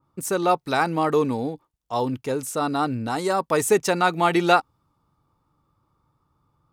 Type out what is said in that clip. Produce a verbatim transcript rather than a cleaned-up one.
ಒಂದ್ಸಲ ಪ್ಲಾನ್ ಮಾಡೋನು ಅವ್ನ್ ಕೆಲ್ಸನ ನಯಾಪೈಸೆ ಚೆನ್ನಾಗ್ ಮಾಡಿಲ್ಲ.